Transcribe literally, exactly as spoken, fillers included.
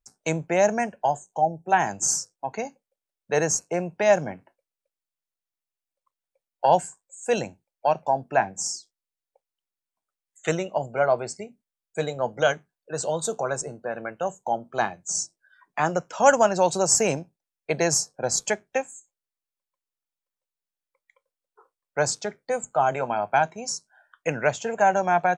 impairment of compliance, okay, there is impairment of filling or compliance. Filling of blood, obviously, filling of blood, it is also called as impairment of compliance. And the third one is also the same, it is restrictive, restrictive cardiomyopathies. In restrictive cardiomyopathy,